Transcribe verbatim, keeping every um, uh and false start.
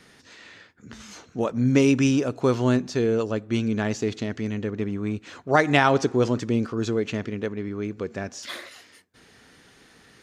what, maybe equivalent to like being United States champion in W W E. Right now, it's equivalent to being cruiserweight champion in W W E, but that's